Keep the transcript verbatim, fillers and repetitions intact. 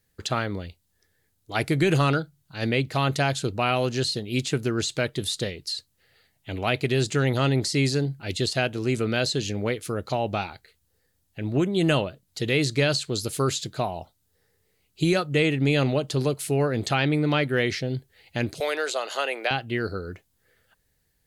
timely. Like a good hunter, I made contacts with biologists in each of the respective states. And like it is during hunting season, I just had to leave a message and wait for a call back. And wouldn't you know it, today's guest was the first to call. He updated me on what to look for in timing the migration and pointers on hunting that deer herd.